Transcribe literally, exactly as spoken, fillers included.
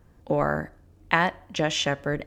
or at Just Shepherd